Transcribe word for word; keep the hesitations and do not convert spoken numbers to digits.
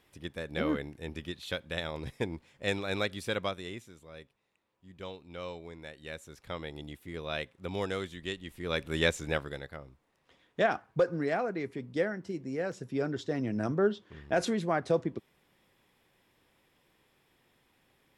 to get that no yeah. and, and to get shut down. And, and, and like you said about the aces, like you don't know when that yes is coming, and you feel like the more no's you get, you feel like the yes is never going to come. Yeah. But in reality, if you're guaranteed the yes, if you understand your numbers, mm-hmm. that's the reason why I tell people